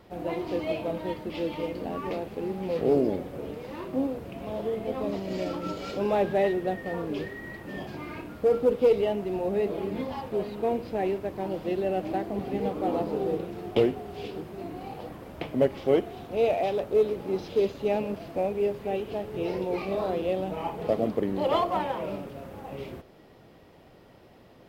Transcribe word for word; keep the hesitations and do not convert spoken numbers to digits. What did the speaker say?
O mais velho da família. Foi porque ele, antes de morrer, disse que quando saiu da casa dele, ela está cumprindo a palavra dele. Foi? Como é que foi? É, ela, ele disse que esse ano os Congo ia sair daqui. Ele morreu, aí ela... Está cumprindo.